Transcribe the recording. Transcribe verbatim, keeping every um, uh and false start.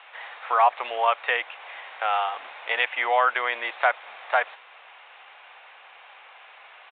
for optimal uptake. Um, and if you are doing these type, types